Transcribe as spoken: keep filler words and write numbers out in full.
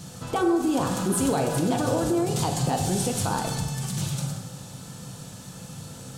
Download the app and see why it's never ordinary at Bet three sixty-five.